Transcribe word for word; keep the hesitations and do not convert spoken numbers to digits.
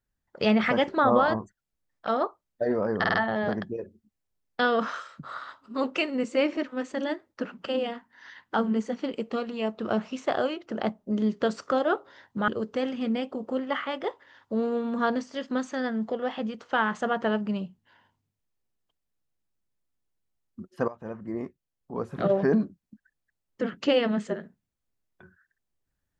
يعني فاكر، حاجات مع اه بعض. اه. اه. ايوه ايوه ايوه اه. بجد. آه. ممكن نسافر مثلا تركيا، او نسافر ايطاليا، بتبقى رخيصة قوي، بتبقى التذكرة مع الاوتيل هناك وكل حاجة، وهنصرف مثلا كل واحد يدفع سبعة آلاف جنيه. سبعة آلاف جنيه واسافر اه. فين؟ تركيا مثلا.